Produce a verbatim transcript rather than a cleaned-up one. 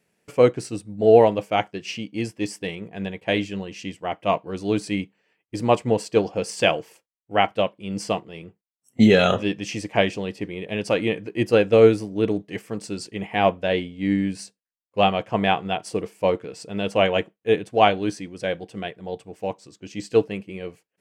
focuses more on the fact that she is this thing, and then occasionally she's wrapped up, whereas Lucy is much more still herself, wrapped up in something. Yeah, that, that she's occasionally tipping, and it's like, you know, it's like those little differences in how they use glamour come out in that sort of focus, and that's why, like, it's why Lucy was able to make the multiple foxes, because she's still thinking of